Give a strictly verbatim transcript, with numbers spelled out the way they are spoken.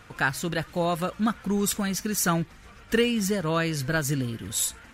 colocar sobre a cova uma cruz com a inscrição Três Heróis Brasileiros.